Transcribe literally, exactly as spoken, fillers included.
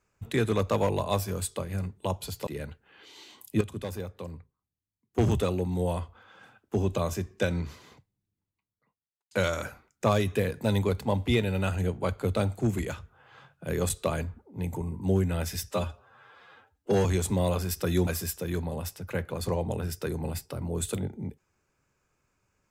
tietyllä tavalla asioista ihan lapsesta tien. Jotkut asiat on puhutellut mua. Puhutaan sitten ö, taite, niin kuin, että mä oon pienenä nähnyt jo vaikka jotain kuvia jostain niin kuin muinaisista pohjoismaalaisista jumaisista jumalasta, kreikkalaisroomallisista jumalasta tai muista, niin